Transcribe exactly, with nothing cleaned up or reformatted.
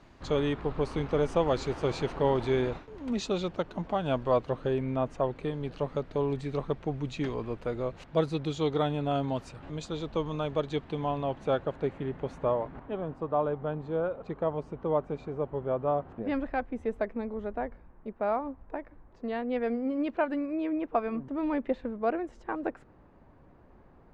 Zaczęli po prostu interesować się, co się wkoło dzieje. Myślę, że ta kampania była trochę inna całkiem i trochę to ludzi trochę pobudziło do tego. Bardzo dużo grania na emocjach. Myślę, że to była najbardziej optymalna opcja, jaka w tej chwili powstała. Nie wiem, co dalej będzie. Ciekawa sytuacja się zapowiada. Wiem, że chyba PiS jest tak na górze, tak? I P O, tak? Czy nie? Nie wiem, nie, nieprawda, nie, nie powiem. To były moje pierwsze wybory, więc chciałam tak